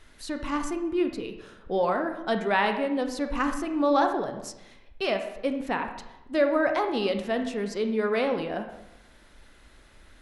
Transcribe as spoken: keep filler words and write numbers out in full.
surpassing beauty, or a dragon of surpassing malevolence, if, in fact, there were any adventures in Euralia.